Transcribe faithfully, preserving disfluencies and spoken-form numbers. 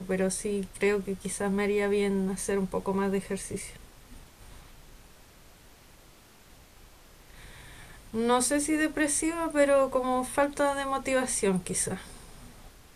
pero sí creo que quizás me haría bien hacer un poco más de ejercicio. No sé si depresiva, pero como falta de motivación quizás.